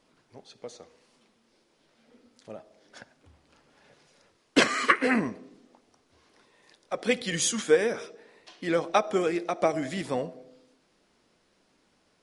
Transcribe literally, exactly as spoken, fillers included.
Non, c'est pas ça. Voilà. Après qu'il eut souffert, il leur apparut vivant